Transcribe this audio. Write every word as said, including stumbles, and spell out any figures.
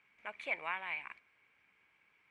แล้วเขียนว่าอะไรอ่ะ